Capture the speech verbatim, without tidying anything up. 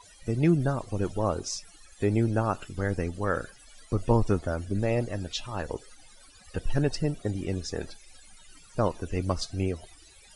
They knew not what it was, they knew not where they were, but both of them, the man and the child, the penitent and the innocent, felt that they must kneel.